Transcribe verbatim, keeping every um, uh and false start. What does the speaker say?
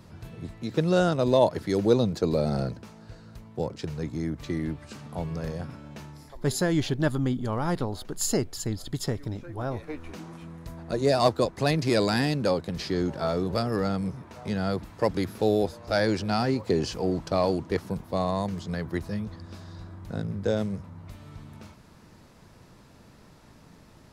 You can learn a lot if you're willing to learn, watching the YouTubes on there. They say you should never meet your idols, but Sid seems to be taking it well. Uh, yeah, I've got plenty of land I can shoot over, um, you know, probably four thousand acres all told, different farms and everything. And um,